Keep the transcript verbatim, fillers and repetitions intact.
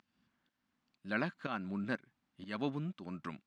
லளக்கான் முன்னர் எவவும் தோன்றும்.